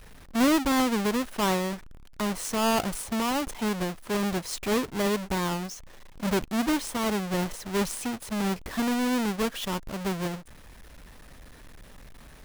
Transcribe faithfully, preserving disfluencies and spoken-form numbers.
Nearby the little fire, I saw a small table formed of straight-laid boughs, and at either side of this were seats made cunningly in the workshop of the wood.